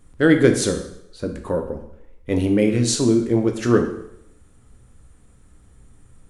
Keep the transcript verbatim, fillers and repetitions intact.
"Very good, sir," said the corporal, and he made his salute and withdrew.